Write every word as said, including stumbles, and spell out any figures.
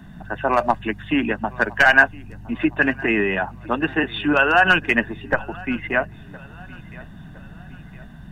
hacerlas más flexibles, más cercanas, insisto en esta idea, donde es el ciudadano el que necesita justicia,